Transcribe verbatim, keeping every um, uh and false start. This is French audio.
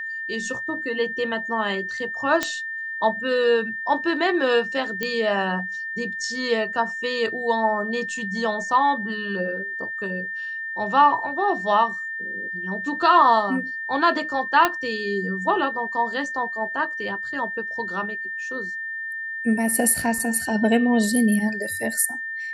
et surtout que l'été maintenant est très proche. On peut, on peut même euh, faire des, euh, des petits euh, cafés où on étudie ensemble. euh, donc, euh, on va, on va voir. Euh, mais en tout cas, euh, on a des contacts et voilà, donc on reste en contact et après, on peut programmer quelque chose. Bah, ça sera, ça sera vraiment génial de faire ça.